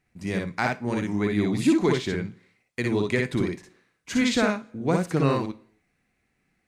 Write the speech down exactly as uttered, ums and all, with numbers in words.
D M at Rendezvous Radio with your question, and we'll get to it. Trisha, what's going on with